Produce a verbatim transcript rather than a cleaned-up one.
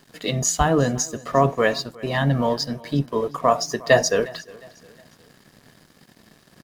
in silence the progress of the animals and people across the desert.